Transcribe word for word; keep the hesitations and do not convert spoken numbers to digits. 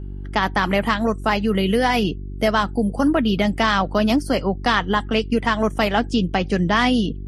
กาตามแนวทางรถไฟอยู่เรื่อยๆแต่ว่ากลุ่มคนบ่ดีดังกล่าวก็ยังสวยโอกาสลักเล็กอยู่ทางรถไฟลาวจีนไปจนได้